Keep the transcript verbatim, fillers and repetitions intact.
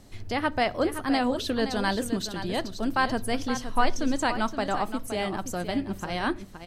Der hat bei uns an der Hochschule Journalismus studiert und war tatsächlich heute Mittag noch bei der offiziellen Absolventenfeier.